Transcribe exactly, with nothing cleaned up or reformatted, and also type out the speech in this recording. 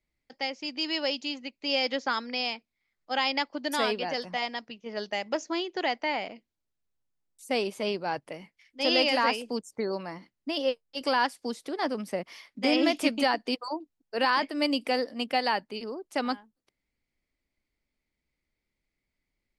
पता है, सीधी भी वही चीज दिखती है जो सामने है। और आईना खुद ना सही आगे बात है। चलता है ना पीछे चलता है, बस वही तो रहता है। सही सही बात है। नहीं चलो है एक क्या लास्ट सही? पूछती हूँ मैं। नहीं, एक, एक लास्ट पूछती हूँ ना तुमसे। दिन में छिप नहीं। जाती हूँ, रात में निकल निकल आती हूँ, हाँ। चमकती